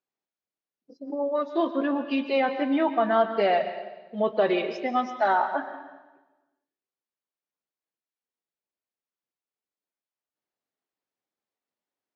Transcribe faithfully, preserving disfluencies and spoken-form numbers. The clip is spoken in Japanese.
私も、そう、それを聞いてやってみようかなって思ったりしてました。